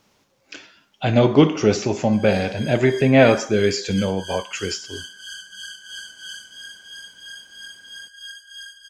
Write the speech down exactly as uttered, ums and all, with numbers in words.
I know good crystal from bad and everything else there is to know about crystal.